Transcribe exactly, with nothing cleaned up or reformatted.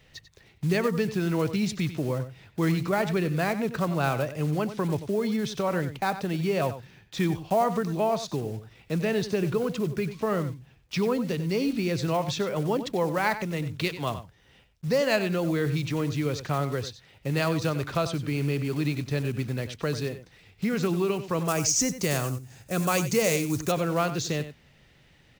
Never been to the Northeast before, where he graduated magna cum laude and went from a four-year starter and captain of Yale to Harvard Law School, and then instead of going to a big firm, joined the Navy as an officer and went to Iraq and then Gitmo. Then out of nowhere, he joins U S Congress, and now he's on the cusp of being maybe a leading contender to be the next president. Here's a little from my sit-down and my day with Governor Ron DeSantis.